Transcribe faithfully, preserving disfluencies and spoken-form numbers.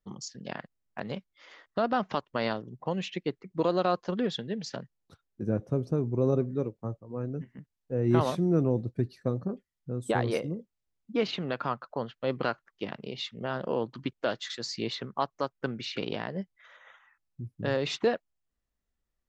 olmasın yani. Hani sonra ben Fatma yazdım. Konuştuk ettik. Buraları hatırlıyorsun değil mi sen? Ya tabii tabii buraları biliyorum kankam aynen. Hı hı. Ee, Tamam. Yeşim'le ne oldu peki kanka? Yani Ya ye, sonrasında. Yeşim'le kanka konuşmayı bıraktık yani Yeşim. Yani oldu bitti açıkçası Yeşim. Atlattım bir şey yani. Hı hı. Ee, işte